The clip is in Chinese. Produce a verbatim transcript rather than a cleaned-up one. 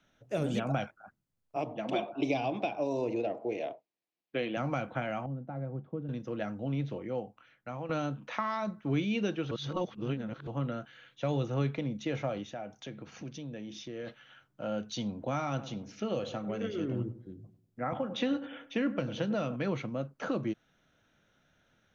要两百块啊，两百两百哦，有点贵啊。对，两百块，然后呢，大概会拖着你走两公里左右。然后呢，它唯一的就是车到虎头岭的时候呢，小伙子会跟你介绍一下这个附近的一些呃景观啊、景色相关的一些东西。然后其实其实本身呢没有什么特别